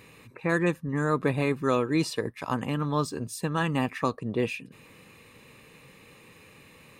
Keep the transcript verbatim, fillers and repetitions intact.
Comparative neurobehavioral research on animals in semi-natural conditions.